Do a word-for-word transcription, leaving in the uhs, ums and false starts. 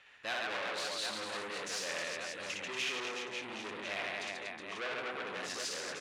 That was, someone had said, a judicial human act, regrettable but necessary.